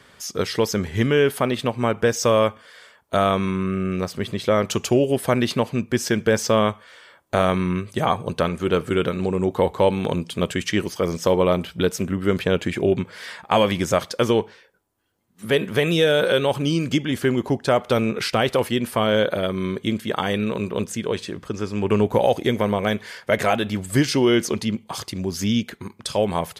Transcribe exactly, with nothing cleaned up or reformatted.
Das äh, Schloss im Himmel fand ich noch mal besser. Ähm, lass mich nicht sagen, Totoro fand ich noch ein bisschen besser. Ähm, ja, und dann würde würde dann Mononoke auch kommen und natürlich Chihiros Reise ins Zauberland, letzten Glühwürmchen natürlich oben. Aber wie gesagt, also wenn wenn ihr noch nie einen Ghibli-Film geguckt habt, dann steigt auf jeden Fall ähm, irgendwie ein und und zieht euch Prinzessin Mononoke auch irgendwann mal rein, weil gerade die Visuals und die ach die Musik traumhaft.